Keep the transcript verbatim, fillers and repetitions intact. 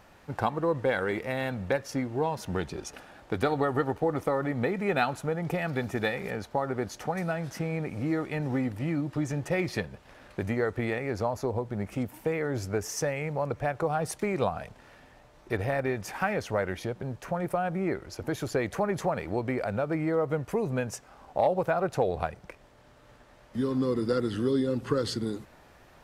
Commodore Barry and Betsy Ross bridges. The Delaware River Port Authority made the announcement in Camden today as part of its twenty nineteen Year in Review presentation. The D R P A is also hoping to keep fares the same on the Patco High Speed Line. It had its highest ridership in twenty-five years. Officials say twenty twenty will be another year of improvements, all without a toll hike. You'll know that that is really unprecedented.